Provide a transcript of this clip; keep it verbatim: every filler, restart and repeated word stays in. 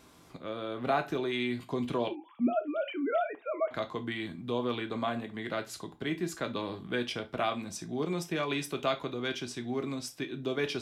vratili kontrolu nad našim granicama kako bi doveli do manjeg migracijskog pritiska, do veće pravne sigurnosti, ali isto tako do veće sigurnosti, do veće